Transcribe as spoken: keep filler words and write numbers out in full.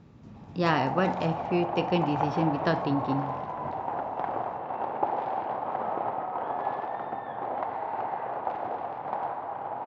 Yeah, what have you taken decision without thinking?